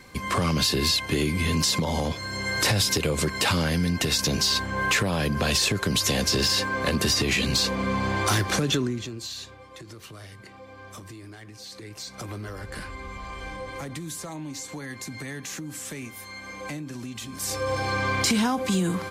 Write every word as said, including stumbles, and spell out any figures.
Promises big and small, tested over time and distance, tried by circumstances and decisions. I pledge allegiance to the flag of the United States of America. I do solemnly swear to bear true faith and allegiance. To help you